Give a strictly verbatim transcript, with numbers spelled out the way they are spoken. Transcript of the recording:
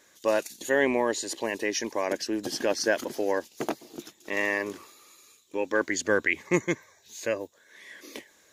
But Ferry Morris's plantation products, we've discussed that before. And, well, burpee's burpee. So,